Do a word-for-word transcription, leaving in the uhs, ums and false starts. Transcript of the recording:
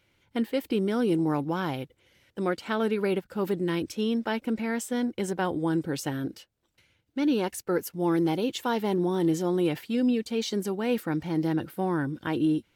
and fifty million worldwide. The mortality rate of COVID nineteen, by comparison, is about one percent. Many experts warn that H five N one is only a few mutations away from pandemic form, that is,